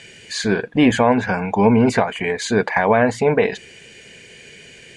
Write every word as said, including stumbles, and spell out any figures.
市立双城国民小学是台湾新北市